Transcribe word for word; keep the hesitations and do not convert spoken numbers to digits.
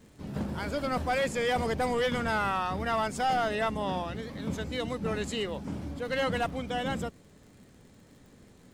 A nosotros nos parece, digamos, que estamos viendo una, una avanzada, digamos, en un sentido muy progresivo. Yo creo que la punta de lanza